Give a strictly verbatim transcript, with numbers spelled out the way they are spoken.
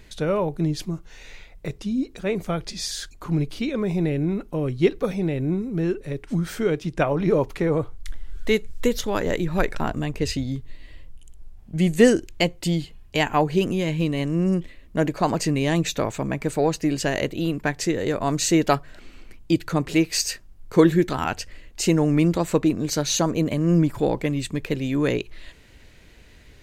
større organismer, at de rent faktisk kommunikerer med hinanden og hjælper hinanden med at udføre de daglige opgaver? Det, det tror jeg i høj grad, man kan sige. Vi ved, at de er afhængige af hinanden, når det kommer til næringsstoffer. Man kan forestille sig, at en bakterie omsætter et komplekst kulhydrat til nogle mindre forbindelser, som en anden mikroorganisme kan leve af.